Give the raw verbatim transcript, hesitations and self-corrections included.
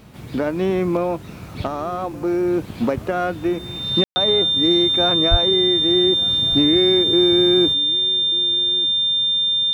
Gani mau abu baca di nyai di kan nyai di